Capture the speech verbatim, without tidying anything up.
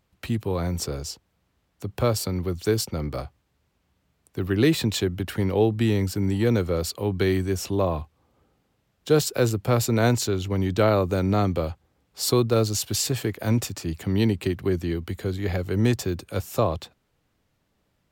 People answers, the person with this number. The relationship between all beings in the universe obey this law. Just as the person answers when you dial their number, so does a specific entity communicate with you because you have emitted a thought.